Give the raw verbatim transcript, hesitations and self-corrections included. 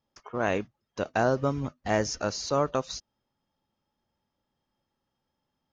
described the album as a sort of